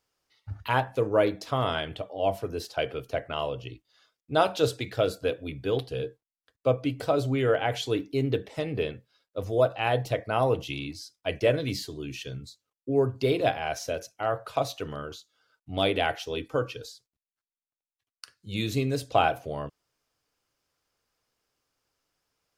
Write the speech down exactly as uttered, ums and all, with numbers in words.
at the right time to offer this type of technology, not just because that we built it, but because we are actually independent of what ad technologies, identity solutions, or data assets our customers might actually purchase. Using this platform,